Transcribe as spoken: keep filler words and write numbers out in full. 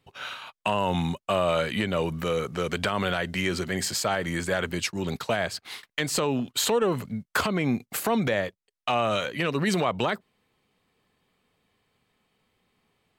um, uh, you know, the, the the dominant ideas of any society is that of its ruling class. And so sort of coming from that, uh, you know, the reason why Black